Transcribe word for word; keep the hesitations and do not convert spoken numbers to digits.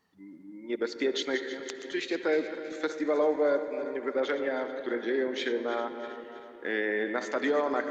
niebezpiecznych. Oczywiście te festiwalowe wydarzenia, które dzieją się na, na stadionach,